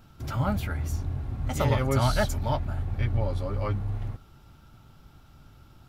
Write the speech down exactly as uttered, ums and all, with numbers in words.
times, Reese. That's yeah, a lot of was, time. That's a lot, man. It was. I, I